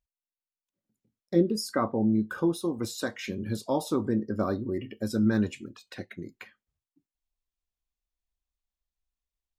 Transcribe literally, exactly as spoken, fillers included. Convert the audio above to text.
Endoscopic mucosal resection has also been evaluated as a management technique.